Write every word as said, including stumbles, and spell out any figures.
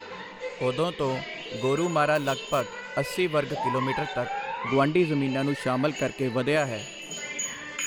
ਉਦੋਂ ਤੋਂ ਗੋਰੂਮਾਰਾ ਲਗਭਗ ਅੱਸੀ ਵਰਗ ਕਿਲੋਮੀਟਰ ਤੱਕ ਗੁਆਂਢੀ ਜ਼ਮੀਨਾਂ ਨੂੰ ਸ਼ਾਮਲ ਕਰਕੇ ਵਧਿਆ ਹੈ।